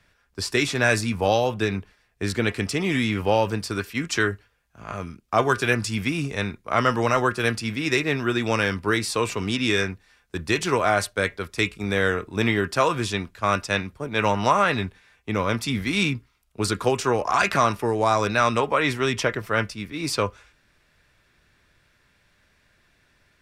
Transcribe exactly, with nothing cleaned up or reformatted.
the station has evolved and is going to continue to evolve into the future. Um, I worked at M T V, and I remember when I worked at M T V, they didn't really want to embrace social media and the digital aspect of taking their linear television content and putting it online. And, you know, M T V was a cultural icon for a while, and now nobody's really checking for M T V. So